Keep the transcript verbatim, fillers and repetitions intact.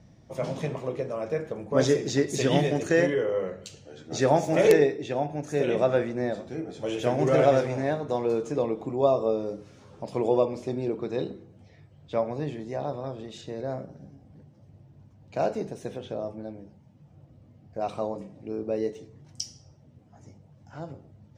On faire rentrer une marloquette dans la tête, comme quoi. Moi, j'ai, j'ai, j'ai rencontré, plus, euh... j'ai rencontré, j'ai rencontré le Rav Aviner. Moi, j'ai, j'ai rencontré le Rav Aviner dans le, tu sais, dans le couloir euh, entre le Rova Muslimi et le Kotel. J'ai rencontré, je lui ai dit, ah, Rav, j'ai chié là. קראתי את הספר של הרב מלמד, האחרון, לבעייתי. אמרתי, אבא,